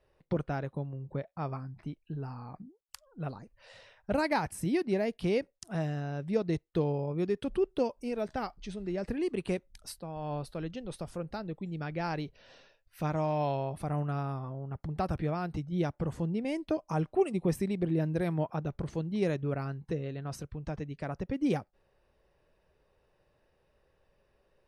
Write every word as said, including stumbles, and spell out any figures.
portare comunque avanti la, la live. Ragazzi, io direi che eh, vi ho detto, vi ho detto tutto. In realtà ci sono degli altri libri che sto, sto leggendo, sto affrontando, e quindi magari farò, farò una, una puntata più avanti di approfondimento. Alcuni di questi libri li andremo ad approfondire durante le nostre puntate di Karatepedia.